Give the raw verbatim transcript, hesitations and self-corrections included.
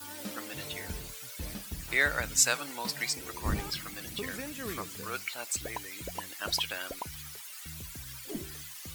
from Miniature. Here are the seven most recent recordings from Miniature from Rooiplatz Lely in Amsterdam.